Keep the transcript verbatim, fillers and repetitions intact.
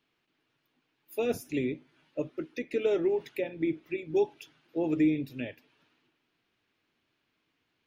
Firstly, a particular route can be pre-booked over the Internet.